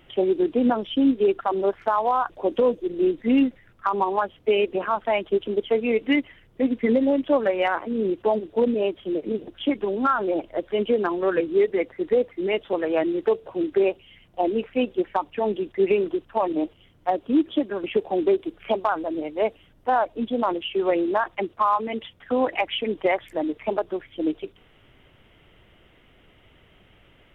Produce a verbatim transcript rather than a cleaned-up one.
저희도 대망신 제 감로사와 고도기 리뷰 하마마스테 대하사의 계층부 저희들 여기 빌리는 쪽래야 이 봉군의 진의 이 최동안에 전쟁낭로를 예배 그대 팀에 쪽래야 니도 공배 미세기 삽종기 그린기 톤에 디체도 공배기 첨발라네 다 인지만 쉬워이나 empowerment through action desk 라는 첨발도 시내직